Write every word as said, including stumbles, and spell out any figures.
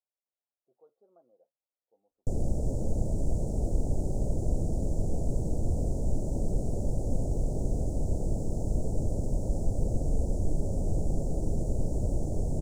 De cualquier manera, como su...